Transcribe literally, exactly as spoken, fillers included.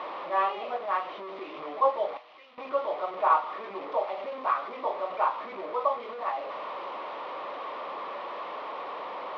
งานนี้มันงาน คิว สี่ หนูก็ตกนี่ก็ตกกำกับคือหนูตก acting ต่างที่ตกกำกับคือหนูก็ต้องมีพื้นฐาน